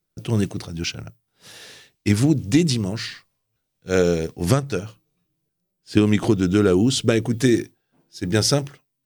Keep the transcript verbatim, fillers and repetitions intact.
Tout le monde écoute Radio Chaland. Et vous, dès dimanche, euh, aux vingt heures, c'est au micro de Delahousse. Bah écoutez, c'est bien simple.